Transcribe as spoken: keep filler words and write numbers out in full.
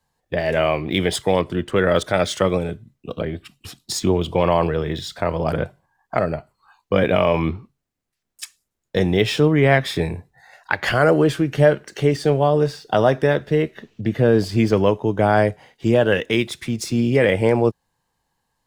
that um, even scrolling through Twitter, I was kind of struggling to like see what was going on. Really, it's just kind of a lot of, I don't know. But um, initial reaction, I kind of wish we kept Cason Wallace. I like that pick because he's a local guy. He had an H P T, he had a Hamilton